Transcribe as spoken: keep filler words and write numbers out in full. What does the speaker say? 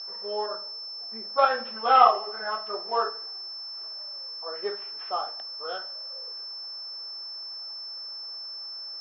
for these buttons you out, we're going to have to work our hips inside, correct?